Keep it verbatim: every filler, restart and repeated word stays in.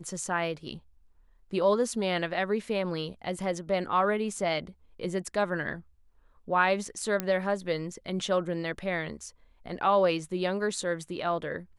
society. The oldest man of every family, as has been already said, is its governor. Wives serve their husbands, and children their parents, and always the younger serves the elder,